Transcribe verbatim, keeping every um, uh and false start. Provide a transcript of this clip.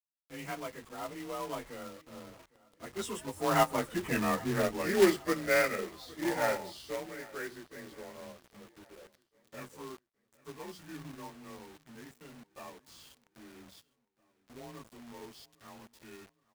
And he had like a gravity well, like a, a like this was before Half-Life two came out. He had like he was bananas. He had so many crazy things going on. And for for those of you who don't know, Nathan Bouts is one of the most talented